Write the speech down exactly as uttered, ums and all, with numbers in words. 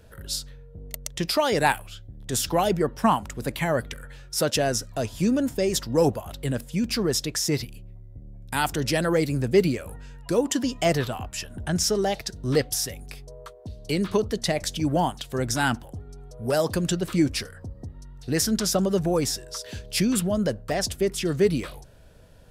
To try it out, describe your prompt with a character, such as a human-faced robot in a futuristic city. After generating the video, go to the Edit option and select Lip Sync. Input the text you want, for example, "Welcome to the future." Listen to some of the voices, choose one that best fits your video,